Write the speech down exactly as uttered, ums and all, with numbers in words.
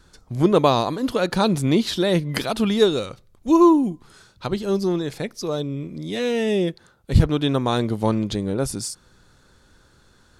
Wunderbar, am Intro erkannt, nicht schlecht, gratuliere. Wuhu! Habe ich irgend so einen Effekt, so einen Yay? Ich habe nur den normalen gewonnenen Jingle, das ist...